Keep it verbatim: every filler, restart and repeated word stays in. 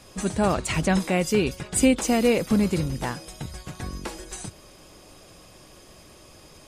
부터 자정까지 세 차례 보내드립니다.